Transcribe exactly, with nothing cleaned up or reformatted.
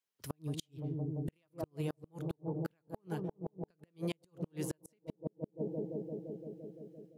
вонючий! Рявкнул я в морду дракона, когда меня дернули за цепь.